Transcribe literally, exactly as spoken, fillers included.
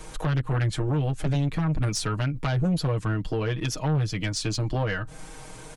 quite according to rule, for the incompetent servant, by whomsoever employed, is always against his employer.